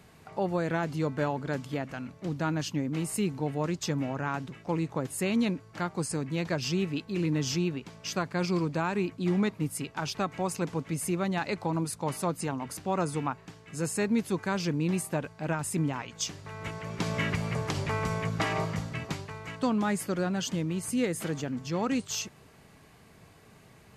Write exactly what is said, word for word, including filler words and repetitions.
Ovo je Radio Beograd jedan. U današnjoj emisiji govorit ćemo o radu, koliko je cenjen, kako se od njega živi ili ne živi, šta kažu rudari i umetnici, a šta posle potpisivanja ekonomsko-socijalnog sporazuma za sedmicu kaže ministar Rasim Ljajić. Ton majstor današnje emisije je Srđan Đorić.